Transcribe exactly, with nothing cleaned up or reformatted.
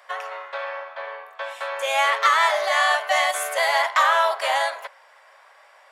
Der allerbeste Augen.